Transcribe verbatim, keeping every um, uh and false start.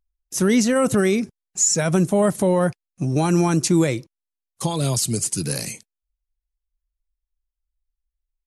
three oh three, seven four four, one one two eight. Call Al Smith today.